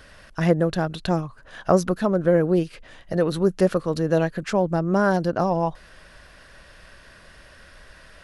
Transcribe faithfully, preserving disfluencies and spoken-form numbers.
I had no time to talk. I was becoming very weak, and it was with difficulty that I controlled my mind at all.